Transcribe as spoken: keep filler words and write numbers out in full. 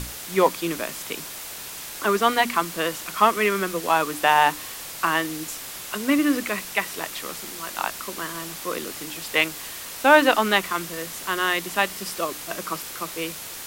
York University. I was on their campus. I can't really remember why I was there, and maybe there was a guest lecture or something like that. It caught my eye and I thought it looked interesting. So I was on their campus and I decided to stop at a Costa Coffee